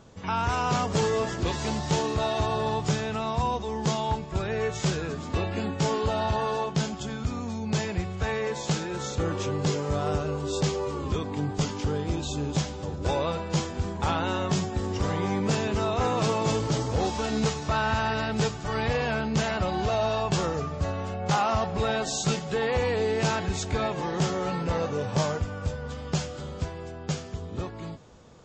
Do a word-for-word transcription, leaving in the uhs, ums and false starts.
I was looking for love in all the wrong places, looking for love in too many faces, searching your eyes, looking for traces of what I'm dreaming of, hoping to find a friend and a lover. I'll bless the day I discover another heart.